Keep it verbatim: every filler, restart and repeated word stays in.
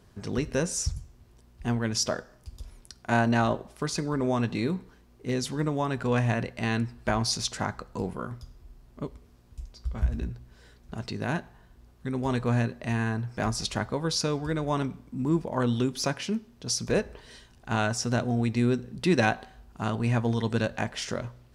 Delete this, and we're going to start. Uh, now, first thing we're going to want to do is we're going to want to go ahead and bounce this track over. Oh, let's go ahead and not do that. We're going to want to go ahead and bounce this track over. So we're going to want to move our loop section just a bit uh, so that when we do do that, uh, we have a little bit of extra.